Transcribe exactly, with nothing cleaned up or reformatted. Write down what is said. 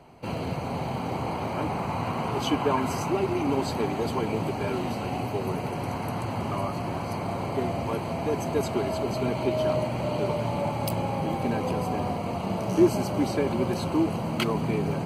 Right. It should bounce slightly nose heavy. That's why I moved the battery slightly forward. Oh, okay, but that's that's good. It's, it's going to pitch out a little bit. You can adjust that. This is preset with the screw. You're okay there.